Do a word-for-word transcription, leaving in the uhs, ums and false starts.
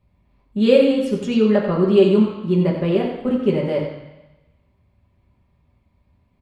ஏரியை சுற்றியுள்ள பகுதியையும் இந்த பெயர் குறிக்கிறது.